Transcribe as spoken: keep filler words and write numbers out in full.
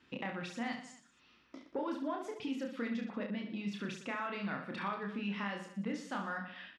ever since. What was once a piece of fringe equipment used for scouting or photography has this summer